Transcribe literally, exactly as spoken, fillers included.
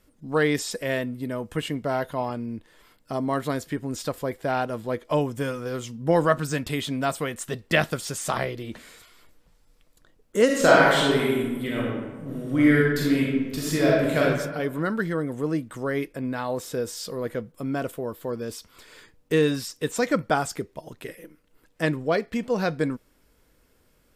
race and, you know, pushing back on uh, marginalized people and stuff like that of like, oh, the, there's more representation. That's why it's the death of society. It's actually, you know, weird to me to see that, because I remember hearing a really great analysis or like a, a metaphor for this is it's like a basketball game, and white people have been